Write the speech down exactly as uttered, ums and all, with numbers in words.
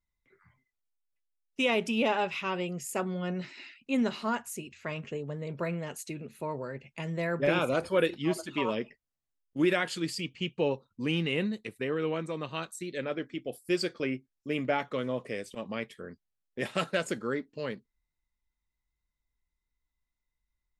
the idea of having someone in the hot seat, frankly, when they bring that student forward, and they're yeah, that's what it used to be like. We'd actually see people lean in if they were the ones on the hot seat, and other people physically lean back going, okay, it's not my turn. Yeah, that's a great point.